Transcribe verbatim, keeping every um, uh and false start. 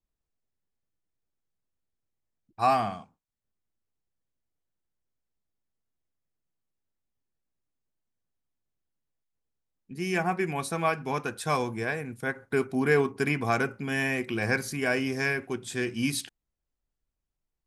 हाँ। जी, यहाँ भी मौसम आज बहुत अच्छा हो गया है। इनफैक्ट पूरे उत्तरी भारत में एक लहर सी आई है, कुछ ईस्ट